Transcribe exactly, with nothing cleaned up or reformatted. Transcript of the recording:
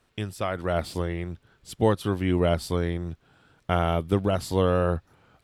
Inside Wrestling, Sports Review Wrestling, uh, The Wrestler,